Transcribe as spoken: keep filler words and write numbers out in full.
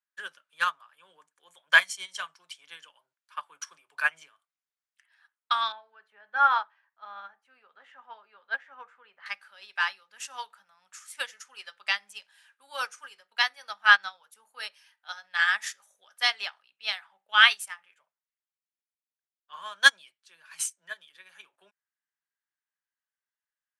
是怎么样啊？因为我我总担心像猪蹄这种，它会处理不干净。啊、呃，我觉得呃，就有的时候有的时候处理的还可以吧，有的时候可能确实处理的不干净。如果处理的不干净的话呢，我就会呃拿火再燎一遍，然后刮一下这种。哦，那你这个还，那你这个还有功。